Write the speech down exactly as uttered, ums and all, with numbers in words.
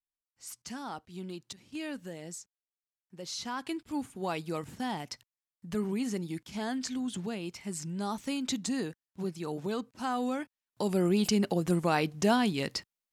Stop, you need to hear this. The shocking proof why you're fat. The reason you can't lose weight has nothing to do with your willpower, overeating, or the right diet.